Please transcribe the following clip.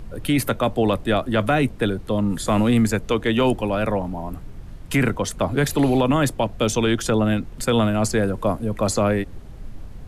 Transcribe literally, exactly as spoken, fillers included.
kiistakapulat ja, ja väittelyt on saanut ihmiset oikein joukolla eroamaan kirkosta. yhdeksänkymmentäluvulla naispappeus oli yksi sellainen, sellainen asia, joka, joka sai